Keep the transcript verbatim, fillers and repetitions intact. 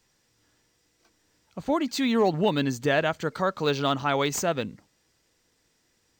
A forty-two-year-old woman is dead after a car collision on Highway seven.